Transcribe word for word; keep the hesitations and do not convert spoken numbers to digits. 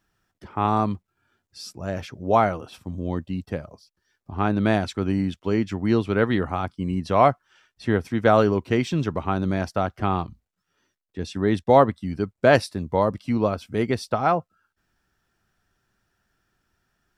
com slash wireless for more details. Behind the Mask, whether you use blades or wheels, whatever your hockey needs are, it's here at Three Valley locations or behind the mask dot com. Jesse Ray's Barbecue, the best in barbecue Las Vegas style.